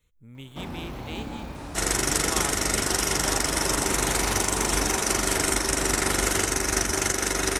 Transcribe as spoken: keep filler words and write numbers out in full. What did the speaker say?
मिगी मेद नेईं ही जे